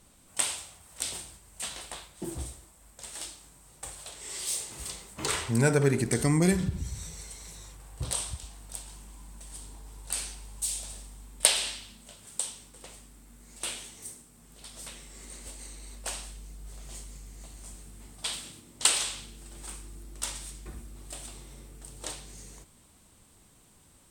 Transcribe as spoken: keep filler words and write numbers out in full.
Na dabar į kitą kambarį.